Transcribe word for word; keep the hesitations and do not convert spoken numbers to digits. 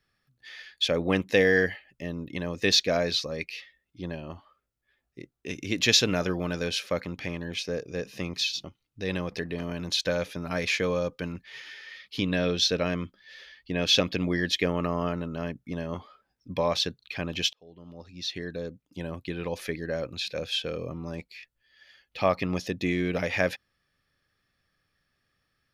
So I went there, and, you know, this guy's like, you know, it, it, just another one of those fucking painters that, that thinks they know what they're doing and stuff. And I show up, and he knows that I'm, you know, something weird's going on. And I, you know, the boss had kind of just told him, well, he's here to, you know, get it all figured out and stuff. So I'm like talking with the dude. I have